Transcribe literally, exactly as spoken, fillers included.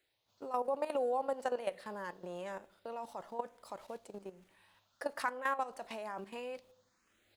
เราก็ไม่รู้ว่ามันจะเลทขนาดนี้อ่ะคือเราขอโทษขอโทษจริงๆคือครั้งหน้าเราจะพยายามให้